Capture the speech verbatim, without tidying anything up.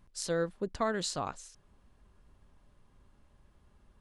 Serve with tartar sauce.